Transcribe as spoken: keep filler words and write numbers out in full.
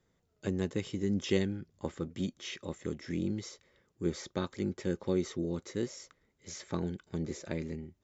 Another hidden gem of a beach of your dreams with sparkling turquoise waters is found on this island.